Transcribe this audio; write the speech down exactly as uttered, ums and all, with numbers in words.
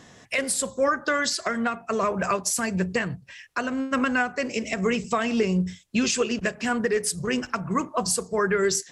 And supporters are not allowed outside the tent. Alam naman natin in every filing, usually the candidates bring a group of supporters